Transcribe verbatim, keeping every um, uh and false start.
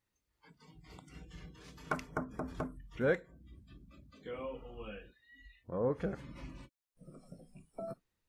Jake? Go away. Okay.